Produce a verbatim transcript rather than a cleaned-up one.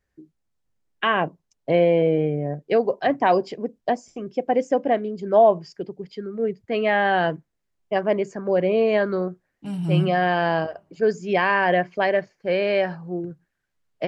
Ah, é, eu, go- ah, tá, eu te- assim, que apareceu pra mim de novos, que eu tô curtindo muito, tem a, tem a Vanessa Moreno, tem Uhum. a Josiara, Flaira Ferro,